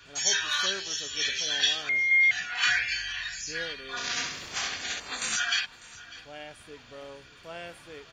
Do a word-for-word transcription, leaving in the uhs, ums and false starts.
And I hope the servers are good to play online. There it is. Classic, bro. Classic.